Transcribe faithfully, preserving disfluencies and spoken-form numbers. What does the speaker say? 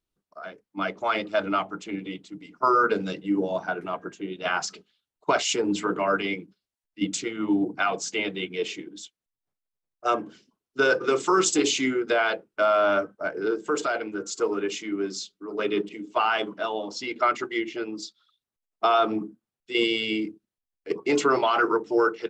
I, my client had an opportunity to be heard and that you all had an opportunity to ask questions regarding the two outstanding issues. Um, the, the first issue that, uh, the first item that's still at issue is related to five L L C contributions. Um, the interim audit report had